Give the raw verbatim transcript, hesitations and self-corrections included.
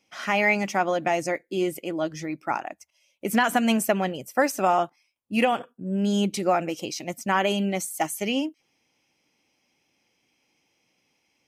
hiring a travel advisor is a luxury product. It's not something someone needs. First of all, you don't need to go on vacation. It's not a necessity.